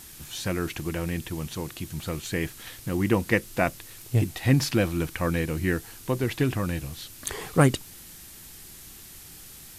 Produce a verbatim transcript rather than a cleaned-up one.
cellars to go down into and so to keep themselves safe. Now, we don't get that yeah. intense level of tornado here, but they're still tornadoes. Right.